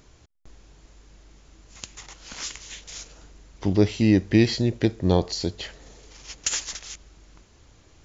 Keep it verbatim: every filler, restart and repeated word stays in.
плохие песни пятнадцать